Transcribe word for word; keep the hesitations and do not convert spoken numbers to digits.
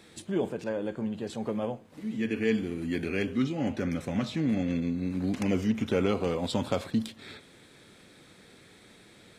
Plus en fait la, la communication comme avant. Oui, il y a des réels, il y a des réels besoins en termes d'information. On, on a vu tout à l'heure en Centrafrique